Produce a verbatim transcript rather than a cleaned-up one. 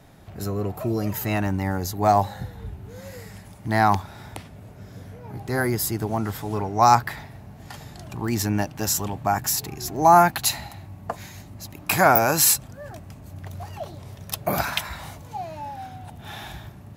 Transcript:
There's a little cooling fan in there as well. Now, right there you see the wonderful little lock. The reason that this little box stays locked is because uh,